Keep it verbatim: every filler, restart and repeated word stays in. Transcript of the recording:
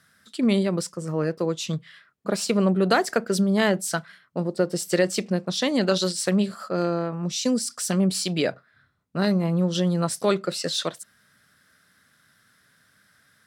Я бы сказала, это очень красиво наблюдать, как изменяется вот это стереотипное отношение даже самих э, мужчин к самим себе. Да, они уже не настолько все шварц.